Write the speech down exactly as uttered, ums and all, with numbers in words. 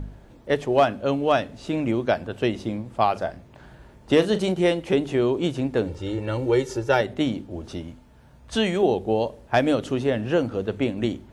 H 一 N 一 新流感的最新发展。截至今天，全球疫情等级能维持在第五级。至于我国，还没有出现任何的病例。